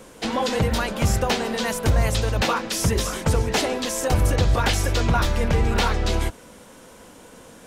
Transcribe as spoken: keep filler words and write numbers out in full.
Moment it might get stolen, and that's the last of the boxes. So he chained himself to the box, took a lock, and then he locked it.